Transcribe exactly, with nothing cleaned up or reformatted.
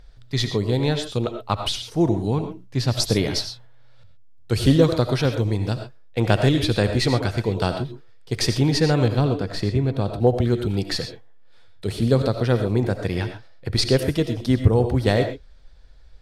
της οικογένειας των Αψφούργων της Αυστρίας. Το χίλια οκτακόσια εβδομήντα εγκατέλειψε τα επίσημα καθήκοντά του και ξεκίνησε ένα μεγάλο ταξίδι με το ατμόπλοιο του Νίξε. Το χίλια οκτακόσια εβδομήντα τρία επισκέφθηκε την Κύπρο, όπου για